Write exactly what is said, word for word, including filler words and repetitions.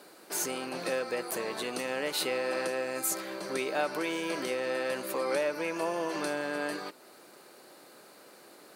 Sing a better generations. We are brilliant for every moment.